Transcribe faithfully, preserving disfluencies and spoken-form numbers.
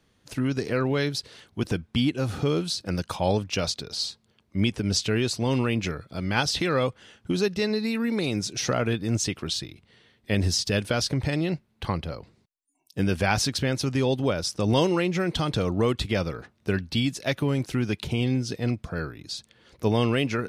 through the airwaves with the beat of hooves and the call of justice. Meet the mysterious Lone Ranger, a masked hero whose identity remains shrouded in secrecy, and his steadfast companion, Tonto. In the vast expanse of the Old West, the Lone Ranger and Tonto rode together, their deeds echoing through the canyons and prairies. The Lone Ranger,